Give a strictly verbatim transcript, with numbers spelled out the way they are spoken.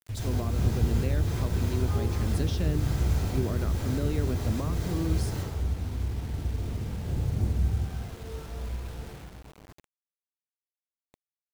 to a lot of the women there for helping me with my transition. You are not familiar with the Mahus.